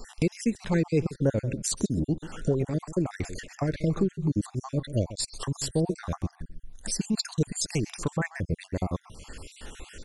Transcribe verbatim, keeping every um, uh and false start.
Every time I have learned at school or in other life, I'd have to remove hard arts from small time. Seems to have escaped from my memory now.